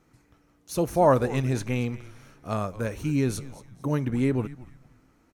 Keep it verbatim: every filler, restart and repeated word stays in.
so far that in his game uh, that he is going to be able to